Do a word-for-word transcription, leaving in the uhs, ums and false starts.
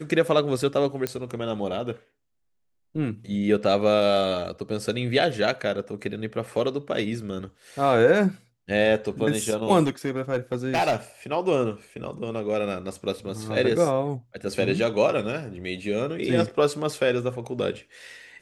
Eu queria falar com você, eu tava conversando com a minha namorada Hum. e eu tava. Tô pensando em viajar, cara. Tô querendo ir pra fora do país, mano. Ah, é? É, tô Mas planejando. quando que você prefere fazer Cara, isso? final do ano. Final do ano agora, na- nas próximas Ah, férias. legal. Vai ter as férias de Sim, agora, né? De meio de ano, e as sim. próximas férias da faculdade.